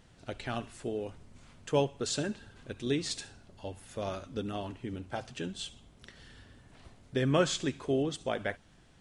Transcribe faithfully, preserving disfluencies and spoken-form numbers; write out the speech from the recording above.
account for twelve percent at least of uh, the known human pathogens. They're mostly caused by bacteria.